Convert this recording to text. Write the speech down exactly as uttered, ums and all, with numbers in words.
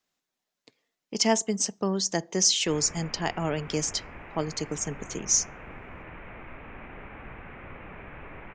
It has been supposed that this shows anti-Orangist political sympathies.